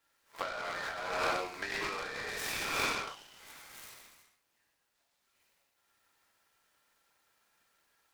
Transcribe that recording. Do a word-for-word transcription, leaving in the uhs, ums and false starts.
para manejar un medio de...